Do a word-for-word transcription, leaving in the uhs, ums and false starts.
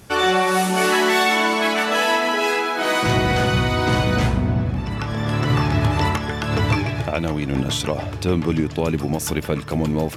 عناوين النشرة: تنبلي يطالب مصرف الكومنولث